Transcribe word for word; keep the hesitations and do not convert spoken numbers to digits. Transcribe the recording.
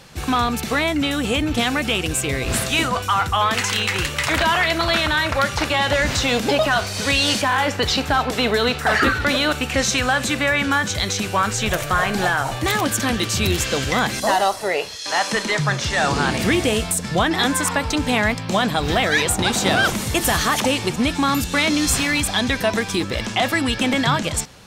Mom's brand new hidden camera dating series. You are on T V. Your daughter Emily and I worked together to pick out three guys that she thought would be really perfect for you. Because she loves you very much and she wants you to find love. Now it's time to choose the one. Not all three. That's a different show, honey. Three dates, one unsuspecting parent, one hilarious new show. It's a hot date with Nick Mom's brand new series, Undercover Cupid, every weekend in August.